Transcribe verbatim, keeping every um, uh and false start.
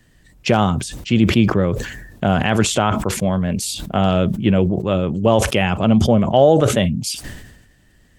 jobs, G D P growth, uh, average stock performance, uh, you know, uh, wealth gap, unemployment, all the things.